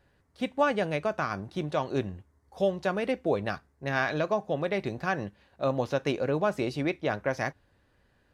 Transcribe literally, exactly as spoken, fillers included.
คิดว่ายังไงก็ตามคิมจองอึนคงจะไม่ได้ป่วยหนักนะฮะแล้วก็คงไม่ได้ถึงขั้นหมดสติหรือว่าเสียชีวิตอย่างกระแส